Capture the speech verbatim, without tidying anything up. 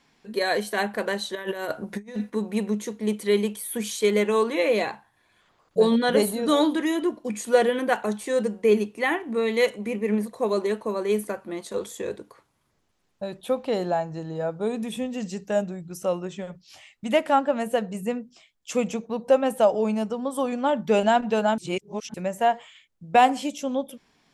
Ya işte arkadaşlarla büyük bu bir buçuk litrelik su şişeleri oluyor ya. Ne, Onlara ne su diyorsun? dolduruyorduk. Uçlarını da açıyorduk delikler. Böyle birbirimizi kovalaya kovalaya ıslatmaya çalışıyorduk. Evet, çok eğlenceli ya. Böyle düşününce cidden duygusallaşıyorum. Bir de kanka mesela bizim çocuklukta mesela oynadığımız oyunlar dönem dönem şey hoştu. Mesela ben hiç unutmuyorum.